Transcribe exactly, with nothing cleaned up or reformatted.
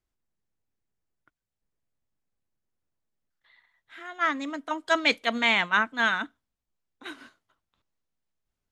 ห้าล้านนี่มันต้องกระเม็ดกระแหม่มากนะ